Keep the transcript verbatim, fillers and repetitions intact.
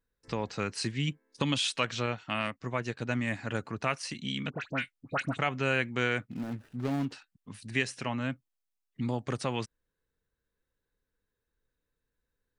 to te C V. Tomasz także prowadzi Akademię Rekrutacji i my tak, tak naprawdę jakby wgląd w dwie strony, bo pracował